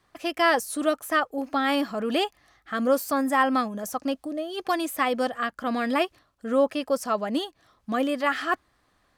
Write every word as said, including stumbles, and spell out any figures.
राखेका सुरक्षा उपायहरूले हाम्रो सञ्जालमा हुन सक्ने कुनै पनि साइबर आक्रमणलाई रोकेको छ भनी मैले राहत